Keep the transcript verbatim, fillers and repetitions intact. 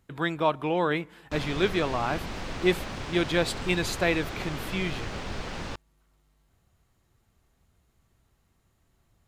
to bring God glory as you live your life if you're just in a state of confusion.